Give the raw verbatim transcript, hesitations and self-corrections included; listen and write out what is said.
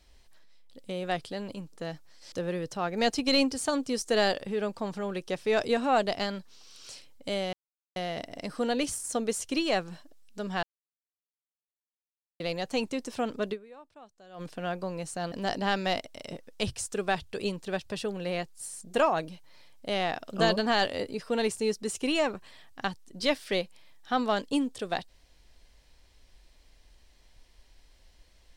är verkligen inte överhuvudtaget. Men jag tycker det är intressant just det där hur de kom från olika, för jag, jag hörde en, eh, en journalist som beskrev de här. Jag tänkte utifrån vad du och jag pratade om för några gånger sedan, det här med extrovert och introvert personlighetsdrag. Eh, där ja. Den här journalisten just beskrev att Jeffrey, han var en introvert.